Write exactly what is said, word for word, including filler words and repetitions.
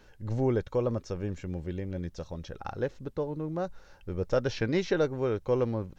גבול את כל המצבים שמובילים לניצחון של א' בתור דוגמה, ובצד השני של הגבול את כל